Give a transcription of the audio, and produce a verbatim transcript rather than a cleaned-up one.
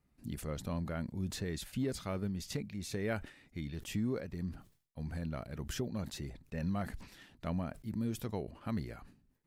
I første omgang udtages fireogtredive mistænkelige sager. Hele tyve af dem omhandler adoptioner til Danmark. Dagmar Iben Østergaard har mere.